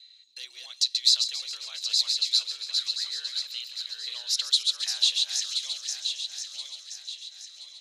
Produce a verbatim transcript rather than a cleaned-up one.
they want to do something with their life, they want to do something with their career, and I think it all starts with a passion, because if you don't